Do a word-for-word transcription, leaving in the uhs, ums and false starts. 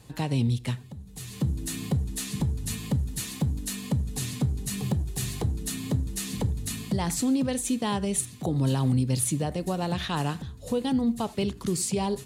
académica. Las universidades, como la Universidad de Guadalajara, juegan un papel crucial